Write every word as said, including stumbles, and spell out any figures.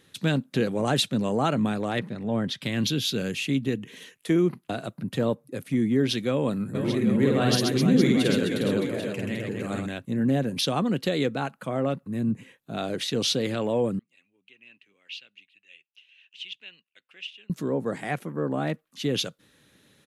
spent, uh, well, I spent a lot of my life in Lawrence, Kansas. Uh, she did too, uh, up until a few years ago, and we didn't realize we knew each other until we got connected on the internet. And so I'm going to tell you about Carla, and then uh, she'll say hello, and, and we'll get into our subject today. She's been a Christian for over half of her life. She has a